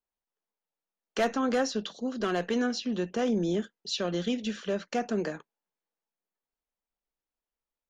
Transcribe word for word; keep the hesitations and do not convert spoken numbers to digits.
Katanga se trouve dans la péninsule de Taïmyr, sur les rives du fleuve Katanga.